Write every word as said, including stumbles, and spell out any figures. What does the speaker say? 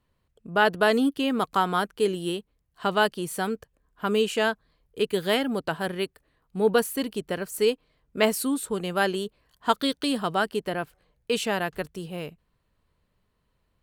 بادبانی کے مقامات کے لیے ہوا کی سمت ہمیشہ ایک غیر متحرک مبصر کی طرف سے محسوس ہونے والی حقیقی ہوا کی طرف اشارہ کرتی ہے ۔